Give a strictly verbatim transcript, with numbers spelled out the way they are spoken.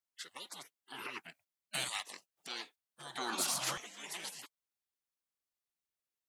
So what happened? It happened. But we're going to straight